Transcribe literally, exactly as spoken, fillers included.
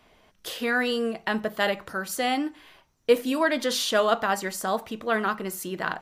caring, empathetic person, if you were to just show up as yourself, people are not going to see that.